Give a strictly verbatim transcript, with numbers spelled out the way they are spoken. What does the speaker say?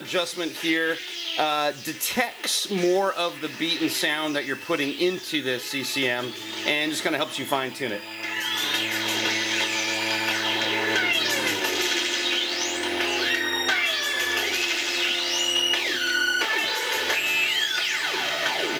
adjustment here uh, detects more of the beat and sound that you're putting into this C C M, and just kind of helps you fine tune it.